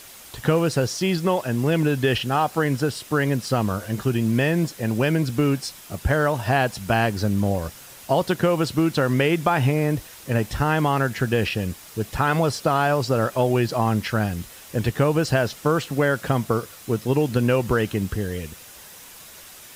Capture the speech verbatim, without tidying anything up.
Tecovas has seasonal and limited edition offerings this spring and summer, including men's and women's boots, apparel, hats, bags, and more. All Tecovas boots are made by hand in a time-honored tradition with timeless styles that are always on trend. And Tecovas has first wear comfort with little to no break-in period.